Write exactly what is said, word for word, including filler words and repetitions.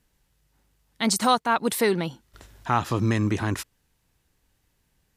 And you thought that would fool me? Half of men behind